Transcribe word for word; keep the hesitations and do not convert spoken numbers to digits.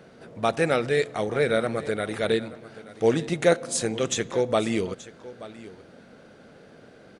baten alde aurrera eramaten ari garen politikak sendotzeko balio.